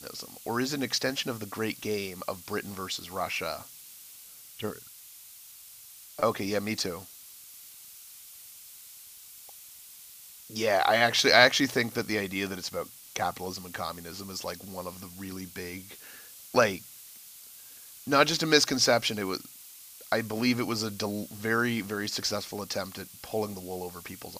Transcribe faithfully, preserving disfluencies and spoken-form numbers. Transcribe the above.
or is it an extension of the great game of Britain versus Russia? Okay, yeah, me too. Yeah, I actually, I actually think that the idea that it's about capitalism and communism is like one of the really big, like, not just a misconception. It was, I believe, it was a del- very, very successful attempt at pulling the wool over people's